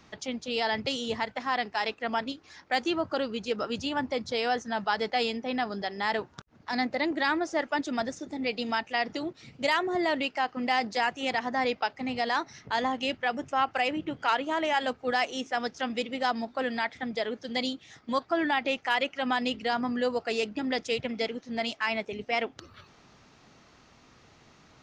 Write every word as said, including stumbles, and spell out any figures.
పరిచయం చేయాలంటే ఈ హరితహారం కార్యక్రమాన్ని ప్రతి ఒక్కరూ విజయ విజయవంతం చేయవలసిన బాధ్యత ఎంతైనా ఉందన్నారు. అనంతరం గ్రామ సర్పంచ్ మధుసూదన్ రెడ్డి మాట్లాడుతూ గ్రామాల్లోనే కాకుండా జాతీయ రహదారి పక్కనే గల అలాగే ప్రభుత్వ ప్రైవేటు కార్యాలయాల్లో కూడా ఈ సంవత్సరం విరివిగా మొక్కలు నాటడం జరుగుతుందని, మొక్కలు నాటే కార్యక్రమాన్ని గ్రామంలో ఒక యజ్ఞంలో చేయటం జరుగుతుందని ఆయన తెలిపారు.